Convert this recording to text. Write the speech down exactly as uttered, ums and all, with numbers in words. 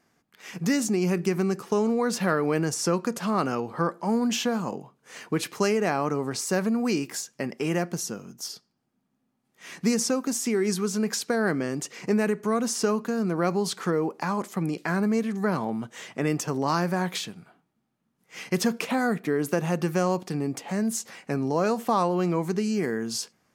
Disney had given the Clone Wars heroine Ahsoka Tano her own show, which played out over seven weeks and eight episodes. The Ahsoka series was an experiment in that it brought Ahsoka and the Rebels crew out from the animated realm and into live action. It took characters that had developed an intense and loyal following over the years